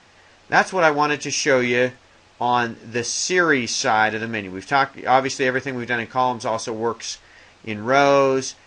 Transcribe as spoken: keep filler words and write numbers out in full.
That's what I wanted to show you on the series side of the menu. We've talked, obviously everything we've done in columns also works in rows.